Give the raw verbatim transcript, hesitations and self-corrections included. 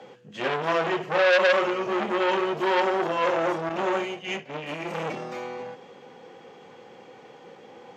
Cemali parlıyor doğan ay gibi.